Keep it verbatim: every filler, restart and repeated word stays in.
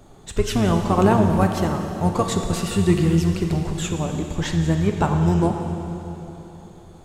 L'inspection est encore là, on voit qu'il y a encore ce processus de guérison qui est en cours sur les prochaines années par moment.